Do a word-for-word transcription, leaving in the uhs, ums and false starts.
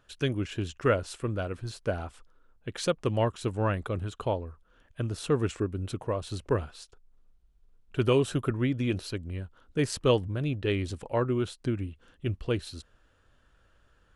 distinguish his dress from that of his staff, except the marks of rank on his collar and the service ribbons across his breast. To those who could read the insignia, they spelled many days of arduous duty in places